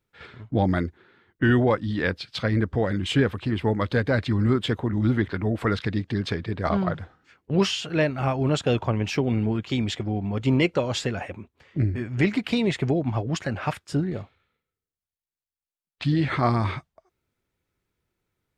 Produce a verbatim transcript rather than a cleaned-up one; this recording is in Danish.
hvor man øver i at træne på at analysere for kemiske våben, og der, der er de jo nødt til at kunne udvikle noget, for ellers skal de ikke deltage i det der arbejde. Mm. Rusland har underskrevet konventionen mod kemiske våben, og de nægter også selv at have dem. Mm. Hvilke kemiske våben har Rusland haft tidligere? De har